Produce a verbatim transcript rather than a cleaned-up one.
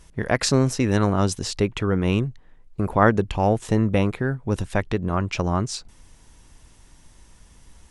Your Excellency then allows the stake to remain?" inquired the tall, thin banker with affected nonchalance.